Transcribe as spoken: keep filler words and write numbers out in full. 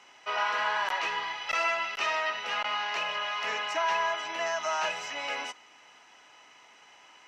Good times never seem